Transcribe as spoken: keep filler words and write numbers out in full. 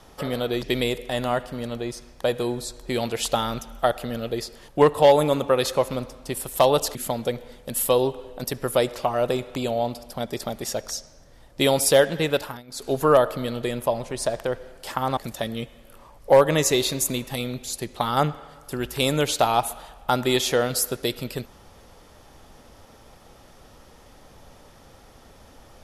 communities be made in our communities by those who understand our communities. We're calling on the British Government to fulfil its funding in full and to provide clarity beyond twenty twenty-six. The uncertainty that hangs over our community and voluntary sector cannot continue. Organisations need time to plan, to retain their staff, and the assurance that they can continue